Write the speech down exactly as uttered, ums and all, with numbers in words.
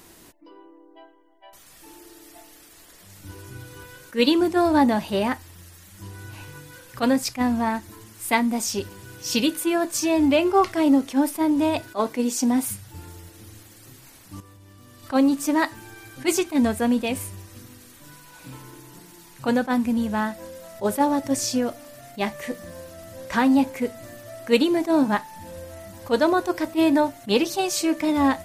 グリム童話の部屋。この時間は三田市私立幼稚園連合会の協賛でお送りします。こんにちは、藤田のぞみです。この番組は小沢敏夫役、漢訳、グリム童話、子供と家庭のメルヘン集から